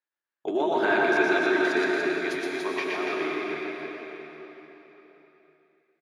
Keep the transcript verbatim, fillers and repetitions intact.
A wall hack is as every existing functionality.